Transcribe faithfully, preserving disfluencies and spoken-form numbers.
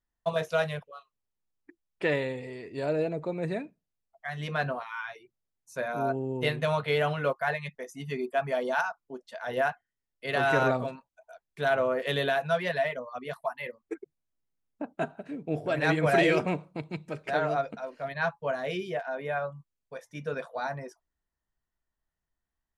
No me extraño el juego. Que ya ahora ya no come cien. Acá en Lima no hay. O sea, tien- Uh, tengo que ir a un local en específico y cambio allá. Pucha, allá cualquier era lado. con, claro, el, hela- no había heladero, había juanero. Un Juane Caminabas bien por frío. ahí, Por claro, calor. a- a- caminabas por ahí y había un puestito de Juanes.